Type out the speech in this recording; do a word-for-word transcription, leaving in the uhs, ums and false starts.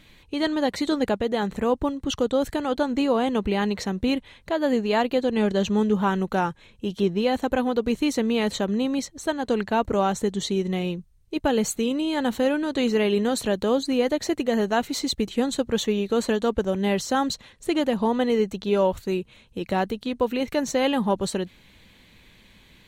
Ήταν μεταξύ των δεκαπέντε ανθρώπων που σκοτώθηκαν όταν δύο ένοπλοι άνοιξαν πυρ κατά τη διάρκεια των εορτασμών του Χάνουκα. Η κηδεία θα πραγματοποιηθεί σε μια αίθουσα μνήμης στα ανατολικά προάστια του Σίδνεϊ. Οι Παλαιστίνοι αναφέρουν ότι ο Ισραηλινός στρατός διέταξε την καθεδάφιση σπιτιών στο προσφυγικό στρατόπεδο Νέρ Σάμς στην κατεχόμενη Δυτική Όχθη. Οι κάτοικοι υποβλήθηκαν σε έλεγχο από στρατιώτες.